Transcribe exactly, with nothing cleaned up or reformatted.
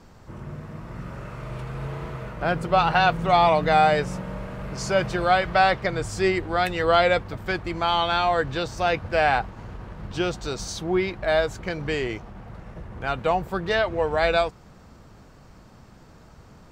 That's about half throttle, guys. Set you right back in the seat, run you right up to fifty mile an hour just like that. Just as sweet as can be. Now don't forget, we're right out